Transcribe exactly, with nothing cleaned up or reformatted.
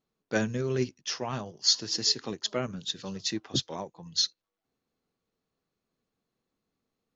Bernoulli trials statistical experiments with only two possible outcomes.